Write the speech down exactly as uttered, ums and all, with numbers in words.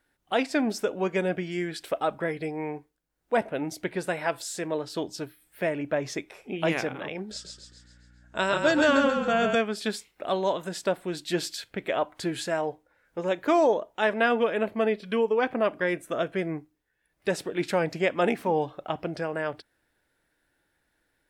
items that were going to be used for upgrading weapons because they have similar sorts of fairly basic yeah. item names. Uh, but no, uh, there was just a lot of this stuff was just pick it up to sell. I was like, cool, I've now got enough money to do all the weapon upgrades that I've been desperately trying to get money for up until now.